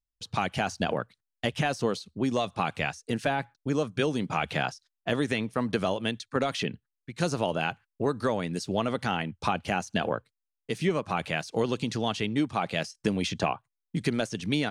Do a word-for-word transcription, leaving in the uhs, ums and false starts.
Podcast Network. At CastSource, we love podcasts. In fact, we love building podcasts, everything from development to production. Because of all that, we're growing this one-of-a-kind podcast network. If you have a podcast or looking to launch a new podcast, then we should talk. You can message me on